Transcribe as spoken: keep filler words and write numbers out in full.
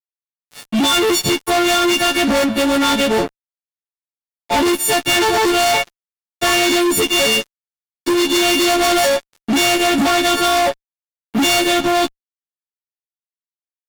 মানুষ ঠিক করলে আমি তাকে ভোট দেবো না দেবো অনিচ্ছা কেন বললো তাই এজেন্সিকে তুমি দিয়ে দিয়ে বলো মেয়েদের ভয় দেখাও মেয়েদের ভোট